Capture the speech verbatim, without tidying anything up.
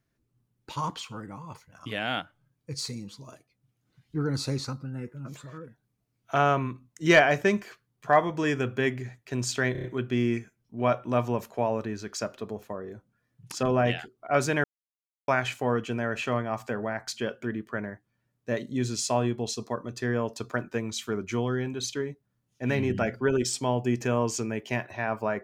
pops right off now. Yeah. It seems like. You're going to say something, Nathan. I'm sorry. Um, yeah, I think probably the big constraint would be what level of quality is acceptable for you. So like yeah. I was in a FlashForge and they were showing off their WaxJet three D printer that uses soluble support material to print things for the jewelry industry. And they mm-hmm. need like really small details and they can't have like